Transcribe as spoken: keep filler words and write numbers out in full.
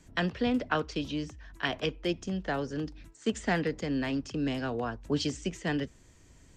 Unplanned outages are at thirteen thousand six hundred ninety megawatts, which is six hundred